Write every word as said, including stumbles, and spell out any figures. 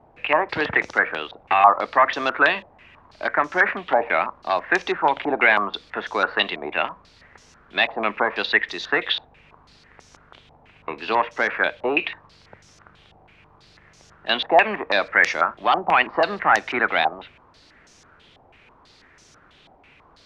Characteristic pressures are approximately a compression pressure of fifty-four kilograms per square centimeter, maximum pressure sixty-six, exhaust pressure eight, and scavenge air pressure one point seven five kilograms